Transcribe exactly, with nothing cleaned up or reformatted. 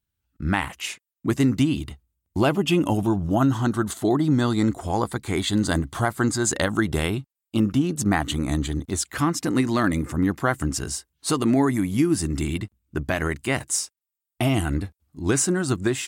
Match with Indeed. Leveraging over one hundred forty million qualifications and preferences every day, Indeed's matching engine is constantly learning from your preferences. So the more you use Indeed, the better it gets. And listeners of this